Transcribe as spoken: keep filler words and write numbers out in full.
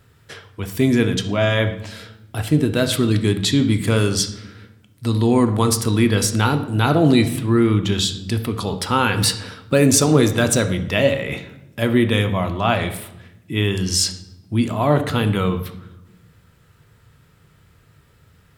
with things in its way, I think that that's really good too, because the Lord wants to lead us not not only through just difficult times, but in some ways that's every day. Every day of our life is, we are kind of